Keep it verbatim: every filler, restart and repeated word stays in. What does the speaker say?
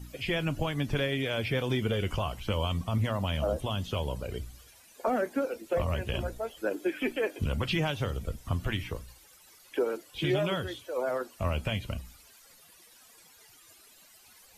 She had an appointment today. Uh, she had to leave at eight o'clock, so I'm I'm here on my own. Right. I'm flying solo, baby. All right, good. Thanks All right, Dan. My question, then. Yeah, but she has heard of it. I'm pretty sure. Good. She's you a nurse. A great show, Howard. All right, thanks, man.